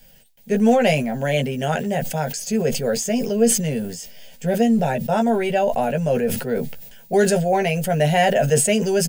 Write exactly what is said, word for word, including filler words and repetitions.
Good morning, I'm Randy Naughton at Fox two with your Saint Louis news, driven by Bomarito Automotive Group. Words of warning from the head of the Saint Louis